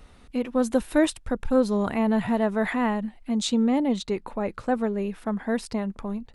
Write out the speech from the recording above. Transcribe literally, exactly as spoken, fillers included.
It was the first proposal Anna had ever had, and she managed it quite cleverly from her standpoint.